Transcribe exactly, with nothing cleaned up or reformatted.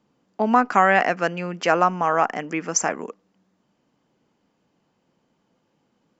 Omar Khayyam Avenue Jalan Molek and Riverside Road